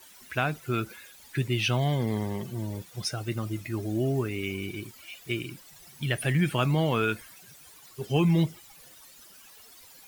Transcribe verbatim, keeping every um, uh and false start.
plaques que, que des gens ont, ont conservé dans des bureaux et, et il a fallu vraiment euh, remonter